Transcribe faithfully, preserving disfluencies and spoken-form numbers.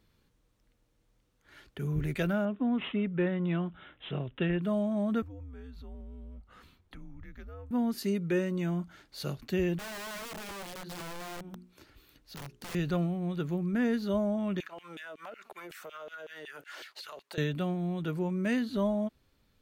Tous les canards vont s'y baignant, sortez donc de vos maisons. Tous les canards vont s'y baignant, sortez donc de vos maisons. Sortez donc de vos maisons, les grands-mères mal coiffées. Sortez donc de vos maisons.